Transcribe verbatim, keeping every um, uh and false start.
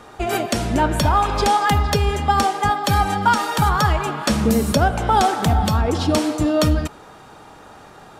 Làm sao cho anh đi bao nắng ấm mãi để giấc mơ đẹp mãi trong tương.